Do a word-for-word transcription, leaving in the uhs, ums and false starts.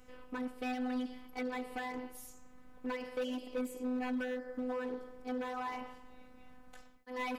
my family, and my friends. My faith is number one in my life. When I